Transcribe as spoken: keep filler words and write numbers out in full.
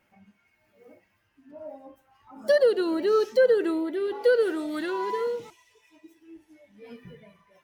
Do-do-do-do, do-do-do-do, do-do-do-do-do.